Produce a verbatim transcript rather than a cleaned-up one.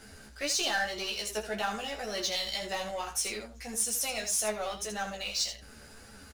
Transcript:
Christianity is the predominant religion in Vanuatu, consisting of several denominations.